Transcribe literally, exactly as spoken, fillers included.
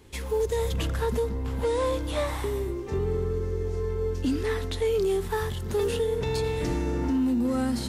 Łódeczka dopłynie, inaczej nie warto żyć. Mgła